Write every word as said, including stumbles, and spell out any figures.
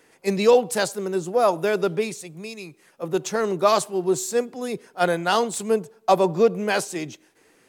In the Old Testament as well, there the basic meaning of the term gospel was simply an announcement of a good message.